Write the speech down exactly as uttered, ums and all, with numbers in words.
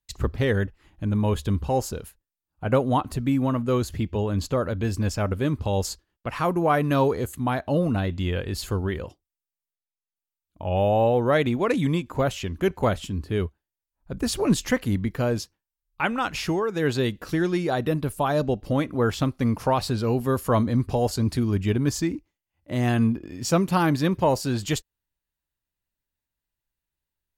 prepared and the most impulsive. I don't want to be one of those people and start a business out of impulse, but how do I know if my own idea is for real? Alrighty, what a unique question. Good question, too. Uh, this one's tricky because I'm not sure there's a clearly identifiable point where something crosses over from impulse into legitimacy, and sometimes impulses just